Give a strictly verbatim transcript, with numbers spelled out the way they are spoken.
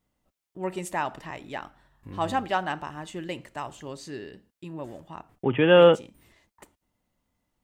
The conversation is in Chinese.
working style 不太一样，好像比较难把它去 link 到说是因为文化。我觉得